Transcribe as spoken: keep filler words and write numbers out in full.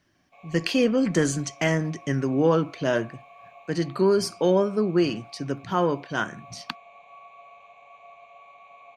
The cable doesn't end in the wall plug, but it goes all the way to the power plant.